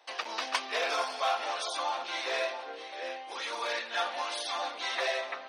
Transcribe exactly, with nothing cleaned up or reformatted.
Lelo kwa musungire, uyu wena musungire.